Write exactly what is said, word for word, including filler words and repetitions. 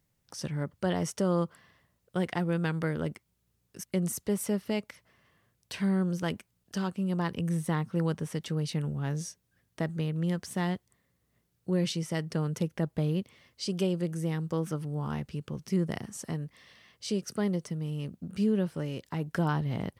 at her. But I still, like, I remember, like, in specific terms, like, talking about exactly what the situation was that made me upset, where she said, don't take the bait. She gave examples of why people do this. And she explained it to me beautifully. I got it.